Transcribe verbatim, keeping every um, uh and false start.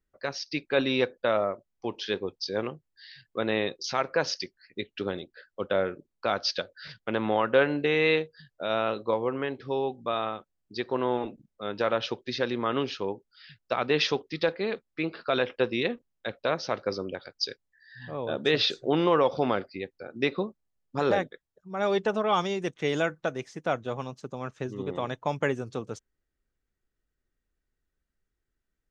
Sarcastically একটা portray করছে, জানো, মানে সার্কাস্টিক একটুখানি ওটার কাজটা। মানে মডার্ন ডে গভর্নমেন্ট হোক বা যে কোনো আহ, যারা শক্তিশালী মানুষ হোক, তাদের শক্তিটাকে পিঙ্ক কালারটা দিয়ে একটা সার্কাজম দেখাচ্ছে। ও আহ, আচ্ছা বেশ আচ্ছা। অন্য রকম আর কি, একটা দেখো, ভাল হ্যাঁ, লাগবে। মানে ওইটা ধরো আমি এই যে ট্রেলারটা দেখছি তার, যখন হচ্ছে তোমার ফেসবুকে তো হুম। অনেক কম্প্যারিজন চলতেছে